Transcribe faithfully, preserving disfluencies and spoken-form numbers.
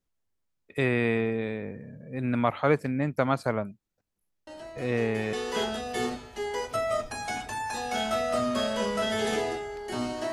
إيه ان مرحلة ان انت مثلا إيه